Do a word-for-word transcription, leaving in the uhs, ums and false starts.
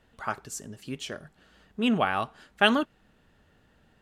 practice in the future. Meanwhile, Fanlo